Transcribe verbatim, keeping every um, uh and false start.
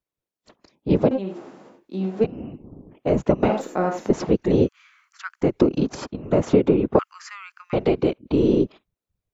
even if even as the maps are specifically structured to each industry. The report also recommended that they